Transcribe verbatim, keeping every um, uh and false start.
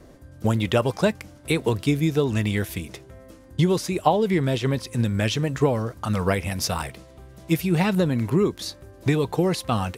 When you double-click, it will give you the linear feet. You will see all of your measurements in the measurement drawer on the right-hand side. If you have them in groups, they will correspond